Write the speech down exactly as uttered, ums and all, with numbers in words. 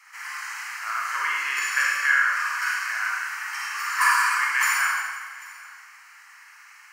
Uh, so easy to take care of.